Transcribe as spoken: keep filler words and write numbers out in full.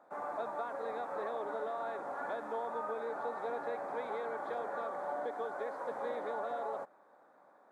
And battling up the hill to the line, and Norman Williamson's going to take three here at Cheltenham, because this is the Clevehill Hurdle.